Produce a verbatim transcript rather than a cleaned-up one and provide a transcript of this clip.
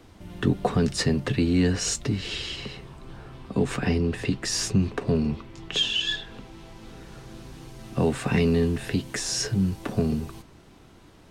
Du konzentrierst dich auf einen fixen Punkt, auf einen fixen Punkt.